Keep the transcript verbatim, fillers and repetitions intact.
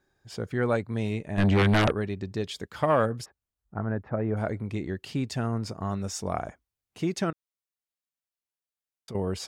So if you're like me and you're not ready to ditch the carbs, I'm going to tell you how you can get your ketones on the sly. Ketone source